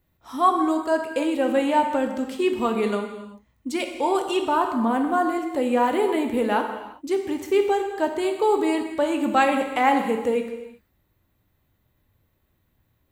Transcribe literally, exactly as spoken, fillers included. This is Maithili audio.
हम लोकक एहि रवैया पर दुखी भऽ गेलहुँ जे ओ ई बात मानबा लेल तैयारे नहि भेलाह जे पृथ्वी पर कतेको बेर पैघ बाढ़ि आयल हेतैक।